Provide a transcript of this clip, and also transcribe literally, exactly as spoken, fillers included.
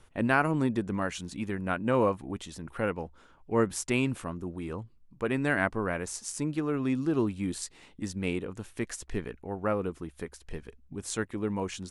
And not only did the Martians either not know of, which is incredible, or abstain from the wheel, but in their apparatus singularly little use is made of the fixed pivot or relatively fixed pivot, with circular motions